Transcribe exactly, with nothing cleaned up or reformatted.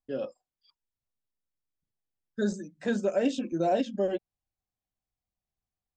Yeah, because because the ice the iceberg